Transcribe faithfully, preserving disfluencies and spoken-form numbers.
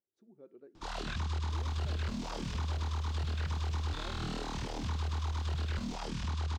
zuhört oder ihn